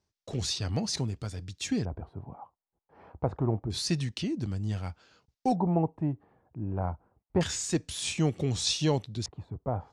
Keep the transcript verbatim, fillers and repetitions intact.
consciemment si on n'est pas habitué à l'apercevoir. Parce que l'on peut s'éduquer de manière à augmenter la perception consciente de ce qui se passe